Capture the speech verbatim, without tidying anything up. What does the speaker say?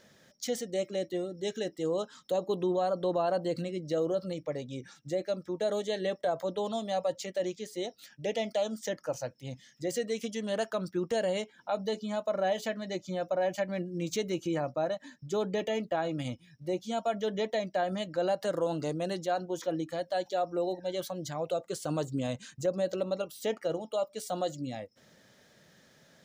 अच्छे से देख लेते हो देख लेते हो तो आपको दोबारा दोबारा देखने की ज़रूरत नहीं पड़ेगी। चाहे कंप्यूटर हो चाहे लैपटॉप हो, दोनों में आप अच्छे तरीके से डेट एंड टाइम सेट कर सकते हैं। जैसे देखिए जो मेरा कंप्यूटर है, अब देखिए यहाँ पर राइट साइड में देखिए यहाँ पर राइट साइड में नीचे देखिए यहाँ पर जो डेट एंड टाइम है, देखिए यहाँ पर जो डेट एंड टाइम है गलत है, रॉन्ग है। मैंने जानबूझकर लिखा है ताकि आप लोगों को मैं जब समझाऊँ तो आपके समझ में आए, जब मैं मतलब मतलब सेट करूँ तो आपके समझ में आए।